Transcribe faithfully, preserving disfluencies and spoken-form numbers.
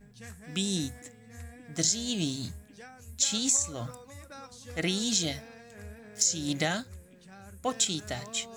být, dříví, číslo, rýže, třída, počítač.